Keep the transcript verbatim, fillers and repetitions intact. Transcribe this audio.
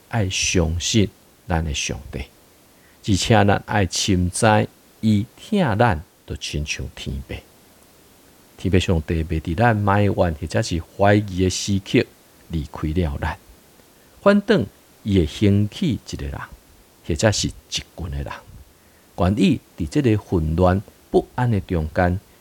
爱相信咱的上帝，而且咱爱深知伊疼咱，就亲像天父。天父上帝袂伫咱埋怨或者是怀疑的时刻离开了咱，反倒伊会兴起一个人，或者是一群的人，愿意伫这个混乱不安的中间，